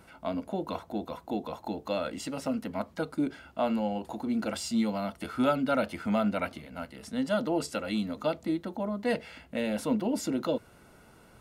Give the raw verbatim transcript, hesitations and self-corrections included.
あの効果不効果不効果不効果、石破さんって全くあの国民から信用がなくて不安だらけ不満だらけなわけですね。じゃあどうしたらいいのかっていうところで、えー、そのどうするかを